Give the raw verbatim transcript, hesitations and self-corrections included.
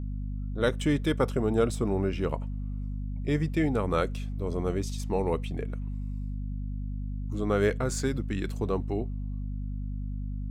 L'actualité patrimoniale selon les Gira. Éviter une arnaque dans un investissement loi Pinel. Vous en avez assez de payer trop d'impôts?